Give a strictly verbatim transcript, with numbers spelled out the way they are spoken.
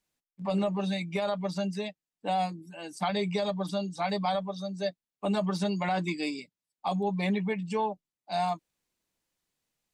पंद्रह परसेंट ग्यारह परसेंट से साढ़े ग्यारह परसेंट साढ़े बारह परसेंट से पंद्रह परसेंट बढ़ा दी गई है। अब वो बेनिफिट जो